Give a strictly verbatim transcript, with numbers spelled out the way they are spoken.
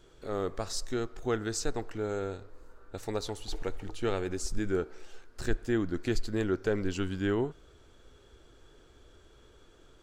euh, parce que Pro Helvetia, donc le, la Fondation Suisse pour la Culture, avait décidé de traiter ou de questionner le thème des jeux vidéo.